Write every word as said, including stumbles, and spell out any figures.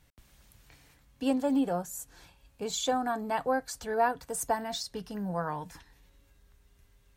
Bienvenidos is shown on networks throughout the Spanish-speaking world.